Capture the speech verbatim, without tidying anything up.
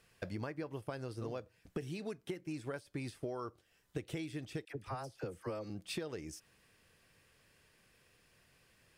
You might be able to find those on the web. But he would get these recipes for the Cajun chicken pasta from Chili's.